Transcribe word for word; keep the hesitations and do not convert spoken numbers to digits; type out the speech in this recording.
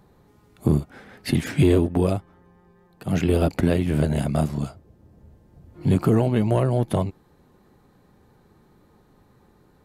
Ou s'il fuyait au bois, quand je les rappelais, il venait à ma voix. Les colombes et moi longtemps